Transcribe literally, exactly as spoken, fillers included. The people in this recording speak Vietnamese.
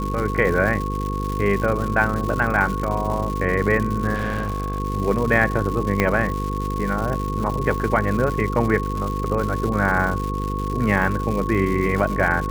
tôi kể rồi đấy, thì tôi vẫn đang vẫn đang làm cho cái bên uh, vốn ô đê a cho giáo dục nghề nghiệp ấy, thì nó nó cũng kiểu cơ quan nhà nước, thì công việc nó, của tôi nói chung là cũng nhàn, không có gì bận cả.